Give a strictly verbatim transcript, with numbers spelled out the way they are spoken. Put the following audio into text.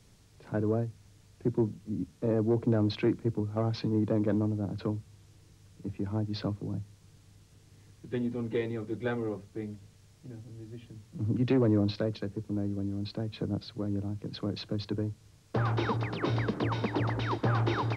It's hide away. People uh, walking down the street, people harassing you, you don't get none of that at all if you hide yourself away. But then you don't get any of the glamour of being, you know, a musician. Mm-hmm. You do when you're on stage, so people know you when you're on stage, so that's where you like it, that's where it's supposed to be.